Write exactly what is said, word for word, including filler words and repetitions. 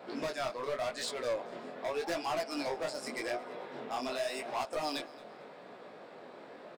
ತುಂಬ ಜನ ದೊಡ್ಡ ದೊಡ್ಡ ಆರ್ಟಿಸ್ಟ್ಗಳು ಅವ್ರ ಜೊತೆ ಮಾಡೋಕ್ಕೆ ನನಗೆ ಅವಕಾಶ ಸಿಕ್ಕಿದೆ. ಆಮೇಲೆ ಈ ಪಾತ್ರ ನನಗೆ